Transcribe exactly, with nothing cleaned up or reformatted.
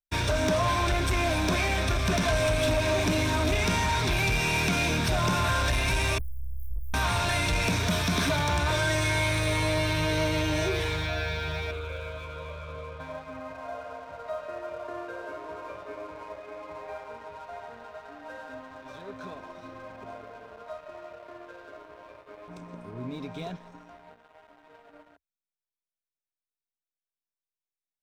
Will we meet again?